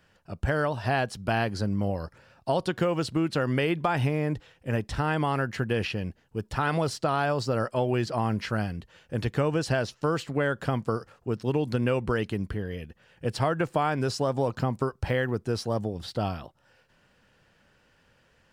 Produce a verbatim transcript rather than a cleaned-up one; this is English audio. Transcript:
Apparel, hats, bags, and more. Altacovis boots are made by hand in a time-honored tradition with timeless styles that are always on trend. And Tecovas has first-wear comfort with little to no break-in period. It's hard to find this level of comfort paired with this level of style.